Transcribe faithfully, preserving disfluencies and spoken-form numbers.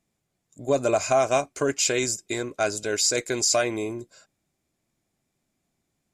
Guadalajara purchased him as their second signing.